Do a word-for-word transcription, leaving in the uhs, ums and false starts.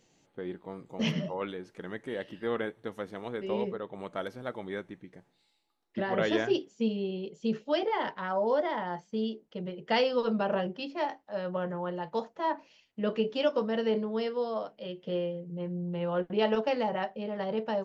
pedir con, con frijoles. Créeme que aquí te, ore- te ofrecemos de todo, Sí. pero como tal, esa es la comida típica. Y por Claro, yo allá, sí, si, si fuera ahora así, que me caigo en Barranquilla, eh, bueno, o en la costa, lo que quiero comer de nuevo, eh, que me, me volvía loca, era, era la arepa de